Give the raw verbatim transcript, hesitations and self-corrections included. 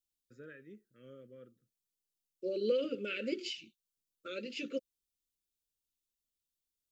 الزرع دي اه برضه والله ما عادتش ما عادتش